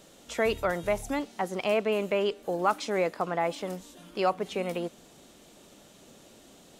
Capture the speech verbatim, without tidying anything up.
treat or investment as an Airbnb or luxury accommodation, the opportunity